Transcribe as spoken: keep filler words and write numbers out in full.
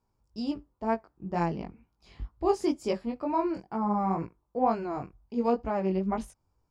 и так далее. После техникума он, его отправили в морские